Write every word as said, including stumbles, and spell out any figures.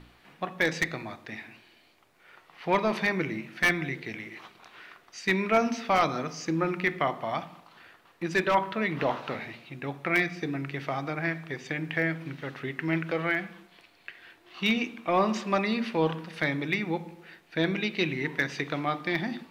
और पैसे कमाते हैं। फॉर द फैमिली, फैमिली के लिए। सिमरन्स फादर, सिमरन के पापा, इज ए डॉक्टर, एक डॉक्टर है, ये डॉक्टर हैं। सिमरन के फादर हैं, पेशेंट है, उनका ट्रीटमेंट कर रहे हैं। ही earns money for the family, वो फैमिली के लिए पैसे कमाते हैं।